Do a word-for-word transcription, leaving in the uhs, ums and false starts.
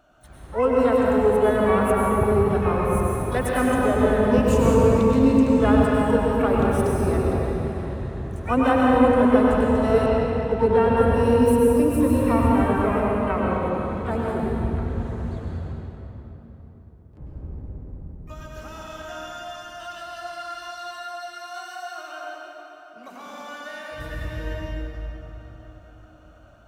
All we have to do is wear a mask and stay in the house. Let's come together and make sure we continue to do that until we fight this to the end. On that note, I'd like to declare the Vedanta Games Pink City Half Marathon now. Thank you.